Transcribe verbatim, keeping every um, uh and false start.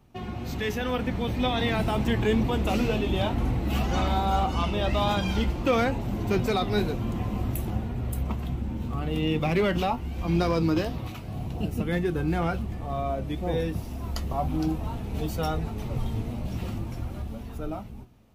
स्टेशनवरती पोहोचलो आणि आता आमची ट्रेन पण चालू झालेली आहे. आम्ही आता निघतोय. चल चल आपण आणि भारी वाटला अहमदाबादमध्ये. सगळ्यांचे धन्यवाद. दीपेश, बाबू, निशांत. चला